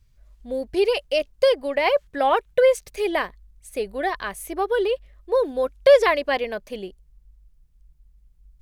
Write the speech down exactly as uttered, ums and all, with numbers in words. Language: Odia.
ମୁଭିରେ ଏତେଗୁଡ଼ାଏ ପ୍ଲଟ୍ ଟ୍ୱିଷ୍ଟ ଥିଲା! ସେଗୁଡ଼ା ଆସିବ ବୋଲି ମୁଁ ମୋଟେ ଜାଣିପାରିନଥିଲି ।